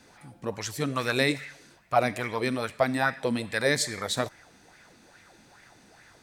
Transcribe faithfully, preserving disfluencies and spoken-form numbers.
proposición no de ley para que el Gobierno de España tome interés y resarza